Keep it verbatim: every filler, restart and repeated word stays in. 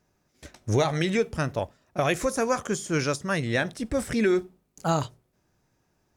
voire milieu de printemps. Alors, il faut savoir que ce jasmin, il est un petit peu frileux. Ah.